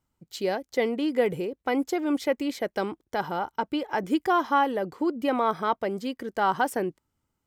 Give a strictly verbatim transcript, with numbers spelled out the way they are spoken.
विहाय चण्डीगढे पञ्चविंशतिशतं तः अपि अधिकाः लघूद्यमाः पञ्जीकृताः सन्ति।